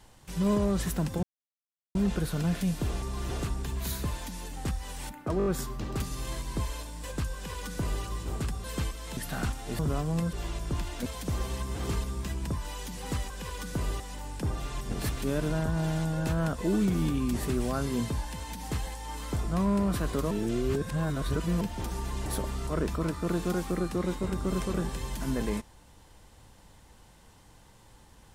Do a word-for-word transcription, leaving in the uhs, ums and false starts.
No, se estampó mi personaje. Ah, pues. Está. Eso, vamos. Izquierda. Uy, se llevó alguien. No, se atoró. Ah, no, se lo mismo. Eso, corre, corre, corre, corre, corre, corre, corre, corre, corre. Ándale.